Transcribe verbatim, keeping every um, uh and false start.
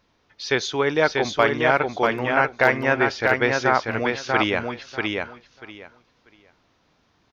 Se suele acompañar, Se suele acompañar con una caña de cerveza, cerveza muy fría. Muy fría.